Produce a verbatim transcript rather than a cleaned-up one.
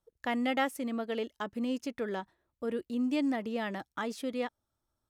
കന്നഡ സിനിമകളിൽ അഭിനയിച്ചിട്ടുള്ള ഒരു ഇന്ത്യൻ നടിയാണ് ഐശ്വര്യ.